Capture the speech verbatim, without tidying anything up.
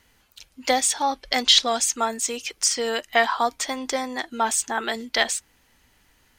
Deshalb entschloss man sich zu erhaltenden Maßnahmen des